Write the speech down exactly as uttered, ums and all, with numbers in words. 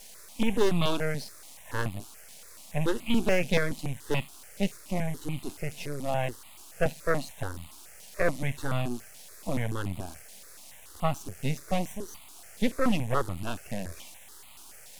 eBay Motors has it. And with eBay Guaranteed Fit, it's guaranteed to fit your ride the first time, every time, or your money back. Plus, at these prices, you're burning rubber, not cash.